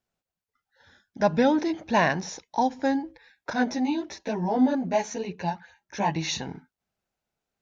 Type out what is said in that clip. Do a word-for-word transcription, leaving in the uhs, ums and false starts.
The building plans often continued the Roman basilica tradition.